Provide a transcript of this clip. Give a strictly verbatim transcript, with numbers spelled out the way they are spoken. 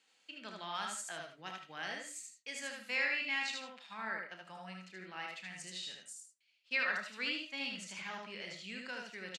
The loss of what was is a very natural part of going through life transitions. Here are three things to help you as you go through a